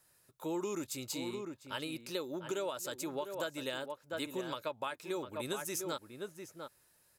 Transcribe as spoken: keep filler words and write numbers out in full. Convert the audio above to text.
कडू रूचीचीं आनी इतल्या उग्र वासाचीं वखदां दिल्यांत देखून म्हाका बाटल्यो उगडीनच दिसना.